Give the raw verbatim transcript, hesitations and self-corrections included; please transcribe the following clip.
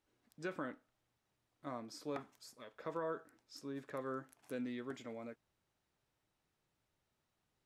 different um, sleeve, cover art, sleeve cover than the original one.